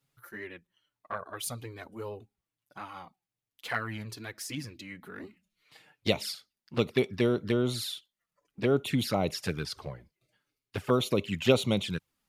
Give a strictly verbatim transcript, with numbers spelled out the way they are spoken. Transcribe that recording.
created are, are something that will uh, carry into next season. Do you agree? Yes. Look, there, there there's there are two sides to this coin. The first, like you just mentioned,